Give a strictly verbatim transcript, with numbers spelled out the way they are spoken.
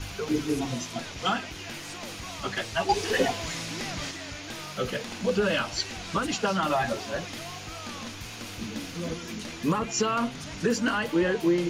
Don't really want to start, right? Okay, now what do they ask? Okay, what do they ask? מה נשתנה הלילה הזה? Matzah. This night we we